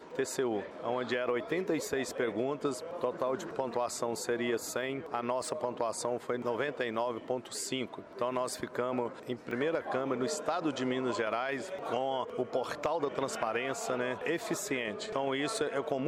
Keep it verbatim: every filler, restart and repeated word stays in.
T C U, onde eram oitenta e seis perguntas, total de pontuação seria cem, a nossa pontuação foi noventa e nove vírgula cinco. Então nós ficamos em primeira câmara no estado de Minas Gerais com o portal da transparência, né, eficiente. Então isso é com